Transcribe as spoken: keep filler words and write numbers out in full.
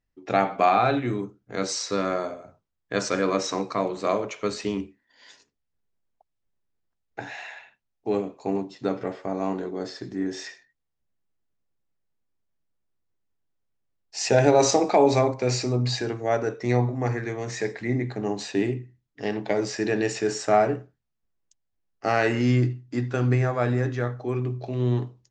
trabalho essa essa relação causal, tipo assim, pô, como que dá pra falar um negócio desse? Se a relação causal que está sendo observada tem alguma relevância clínica, não sei. Aí, no caso, seria necessária. Aí, e também avalia de acordo com